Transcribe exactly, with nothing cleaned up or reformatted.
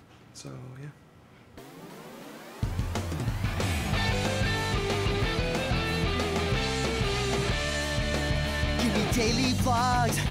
So, yeah. Daily vlogs,